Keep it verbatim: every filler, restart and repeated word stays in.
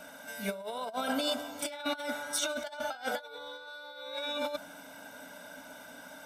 यो नित्यमच्युतपदाम्बु